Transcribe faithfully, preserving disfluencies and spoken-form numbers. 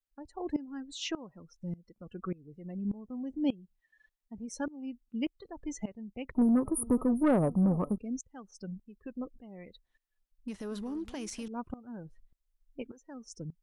I told him I was sure Healthsnare did not agree with him any more than with me, and he suddenly lifted up his head and begged me not to speak a word more against Helston. He could not bear it. If there was one place he loved on earth, it was Helston.